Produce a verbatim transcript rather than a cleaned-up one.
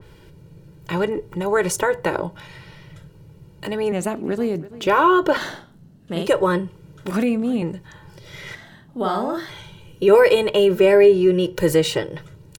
I wouldn't know where to start, though. And I mean, is that really a job? Make it one. What do you mean? Well, you're in a very unique position.